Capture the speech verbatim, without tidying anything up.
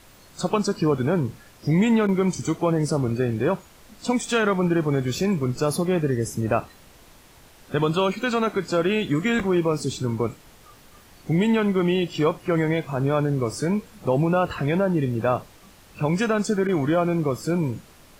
첫 번째 키워드는 국민연금 주주권 행사 문제인데요. 청취자 여러분들이 보내주신 문자 소개해드리겠습니다. 네, 먼저 휴대전화 끝자리 육일구이 번 쓰시는 분. 국민연금이 기업 경영에 관여하는 것은 너무나 당연한 일입니다. 경제단체들이 우려하는 것은